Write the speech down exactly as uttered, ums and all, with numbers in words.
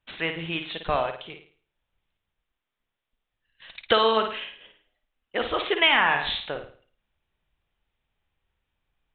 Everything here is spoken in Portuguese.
Alfred Hitchcock. Todo. Eu sou cineasta.